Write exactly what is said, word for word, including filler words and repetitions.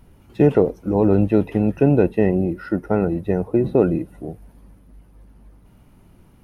接着罗伦就听珍的建议试穿了一件黑色礼服。